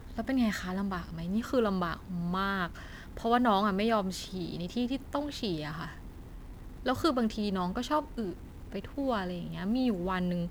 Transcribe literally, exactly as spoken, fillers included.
แล้วเป็นไงคะลำบากไหมนี่คือลำบากมากเพราะว่าน้องอ่ะไม่ยอมฉี่ในที่ที่ต้องฉี่อะค่ะแล้วคือบางทีน้องก็ชอบอึไปทั่วอะไรอย่างเงี้ยมีอยู่วันนึง